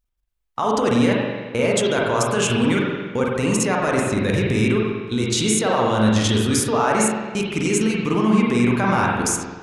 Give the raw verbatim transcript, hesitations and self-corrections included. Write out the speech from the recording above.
Autoria: Édio da Costa Júnior, Hortência Aparecida Ribeiro, Letícia Lauana de Jesus Soares e Crisley Bruno Ribeiro Camargos.